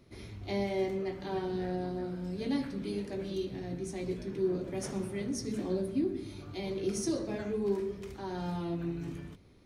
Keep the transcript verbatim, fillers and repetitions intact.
And uh, yalah, today kami uh, decided to do a press conference with all of you, and esok baru um,